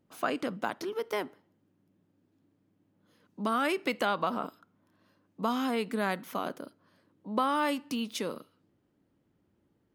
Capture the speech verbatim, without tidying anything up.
fight a battle with them? My Pitamaha, my grandfather, my teacher.